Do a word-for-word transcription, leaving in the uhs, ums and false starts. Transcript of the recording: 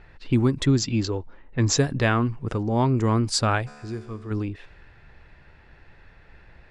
He went to his easel and sat down with a long-drawn sigh as if of relief.